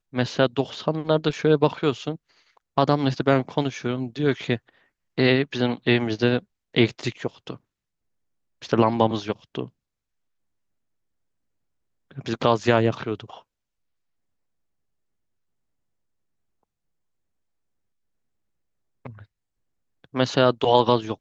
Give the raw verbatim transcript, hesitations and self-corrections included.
Mesela doksanlarda şöyle bakıyorsun. Adamla işte ben konuşuyorum. Diyor ki e, bizim evimizde elektrik yoktu. İşte lambamız yoktu. Biz gaz yağı yakıyorduk. Mesela doğalgaz yok.